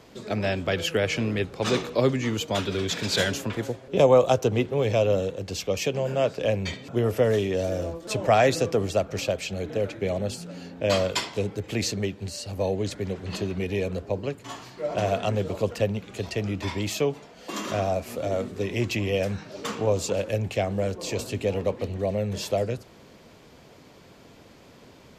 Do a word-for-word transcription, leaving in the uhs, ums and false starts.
and then by discretion made public. How would you respond to those concerns from people? Yeah, well, at the meeting we had a, a discussion on that, and we were very uh, surprised that there was that perception out there, to be honest. Uh, the, the policing meetings have always been open to the media and the public, uh, and they will continue, continue to be so. Uh, uh, the A G M was uh, in camera just to get it up and running and started.